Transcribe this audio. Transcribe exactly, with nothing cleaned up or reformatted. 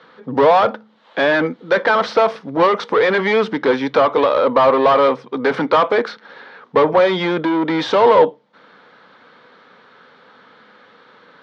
broad, and that kind of stuff works for interviews because you talk a lot about a lot of different topics. But when you do these solo